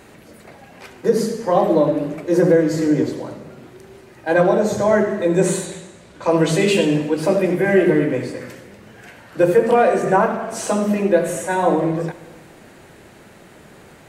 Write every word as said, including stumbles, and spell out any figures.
This problem is a very serious one. And I want to start in this conversation with something very, very basic. The fitrah is not something that sounds